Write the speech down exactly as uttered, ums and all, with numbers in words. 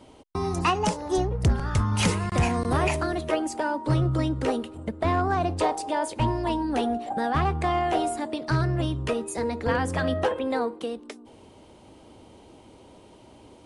I like you. The lights on the strings go blink, blink, blink. The bell like a judge goes ring, ring, ring. Mariah Carey's hopping on repeats, and the clouds got me popping no kid.